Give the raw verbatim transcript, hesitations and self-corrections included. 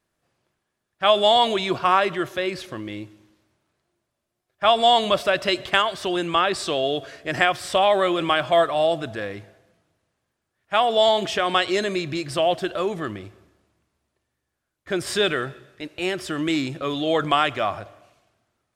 How long will you hide your face from me? How long must I take counsel in my soul and have sorrow in my heart all the day? How long shall my enemy be exalted over me? Consider and answer me, O Lord my God.